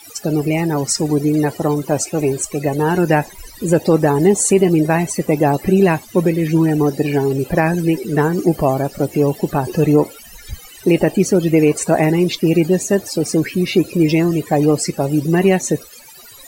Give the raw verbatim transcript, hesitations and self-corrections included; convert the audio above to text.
ustanovljena osvobodilna fronta slovenskega naroda, zato danes, sedemindvajsetega aprila, obeležujemo državni praznik dan upora proti okupatorju. Leta tisoč devetsto enainštirideset so se v hiši književnika Josipa Vidmarja